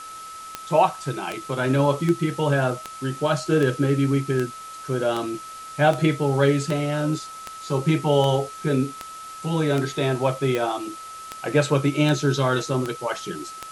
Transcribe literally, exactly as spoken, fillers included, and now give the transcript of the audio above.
talk tonight, but I know a few people have requested if maybe we could could um, have people raise hands so people can fully understand what the um, I guess what the answers are to some of the questions.